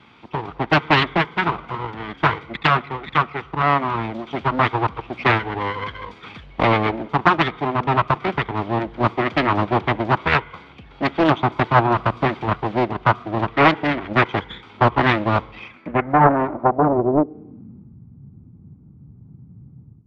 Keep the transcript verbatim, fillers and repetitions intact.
Questo, questo no, eh, sai, il calcio, il calcio è strano e non si sa mai cosa può succedere. Eh, l'importante è che sia una bella partita, che la, la Fiorentina la gioca disaperta. Nessuno si aspettava una partenza così da parte della Fiorentina, invece sta ottenendo dei buoni risultati.